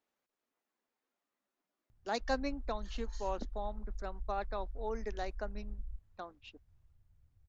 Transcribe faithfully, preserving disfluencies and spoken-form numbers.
Lycoming Township was formed from part of old Lycoming Township.